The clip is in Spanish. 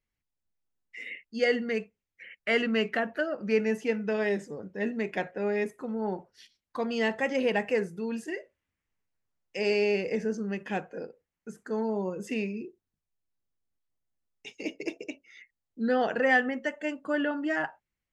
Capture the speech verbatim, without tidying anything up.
Y el me el mecato viene siendo eso. Entonces, el mecato es como comida callejera que es dulce, eh, eso es un mecato. Es como sí. No, realmente acá en Colombia